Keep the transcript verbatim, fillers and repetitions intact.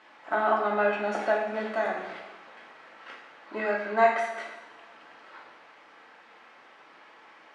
A ona ma już następny ten. You have next